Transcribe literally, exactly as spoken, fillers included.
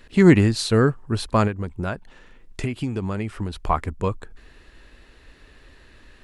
"Here it is, sir," responded McNutt, taking the money from his pocketbook.